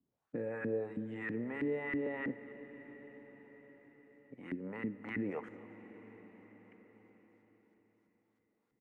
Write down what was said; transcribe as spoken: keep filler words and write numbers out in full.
yirmi yirmi bir yıl.